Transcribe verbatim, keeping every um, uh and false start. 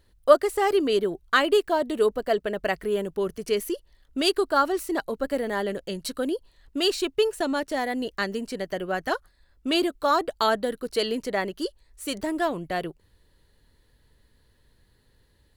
ఒకసారి మీరు ID card రూపకల్పన ప్రక్రియను పూర్తి చేసి, మీకు కావలసిన ఉపకరణాలను ఎంచుకొని, మీ షిప్పింగ్ సమాచారాన్ని అందించిన తరువాత, మీరు కార్డ్ ఆర్డర్కు చెల్లించడానికి సిద్ధంగా ఉంటారు.